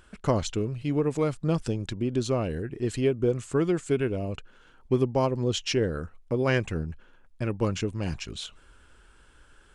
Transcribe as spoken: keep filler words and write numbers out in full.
costume, he would have left nothing to be desired if he had been further fitted out with a bottomless chair, a lantern, and a bunch of matches.